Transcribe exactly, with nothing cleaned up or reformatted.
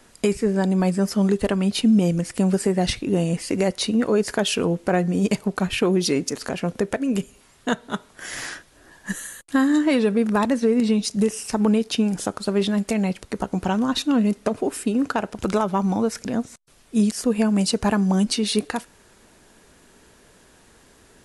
Esses animais não são literalmente memes. Quem vocês acham que ganha? Esse gatinho ou esse cachorro? Pra mim é o cachorro, gente. Esse cachorro não tem pra ninguém. Ah, eu já vi várias vezes, gente, desse sabonetinho. Só que eu só vejo na internet. Porque pra comprar não acho não, gente. Tão fofinho, cara, pra poder lavar a mão das crianças. Isso realmente é para amantes de café.